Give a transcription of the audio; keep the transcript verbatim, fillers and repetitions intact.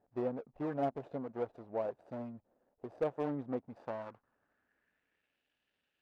Then Tir-Nathussim addressed his wife, saying, "His sufferings make me sad.